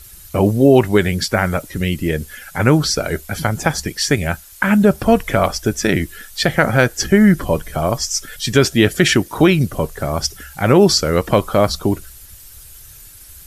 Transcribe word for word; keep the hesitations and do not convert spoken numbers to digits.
award-winning stand-up comedian, and also a fantastic singer and a podcaster too. Check out her two podcasts. She does the Official Queen podcast and also a podcast called